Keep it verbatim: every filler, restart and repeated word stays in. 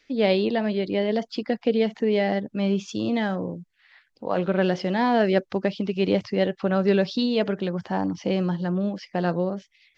y ahí la mayoría de las chicas quería estudiar medicina o, o algo relacionado. Había poca gente que quería estudiar fonoaudiología porque le gustaba, no sé, más la música, la voz.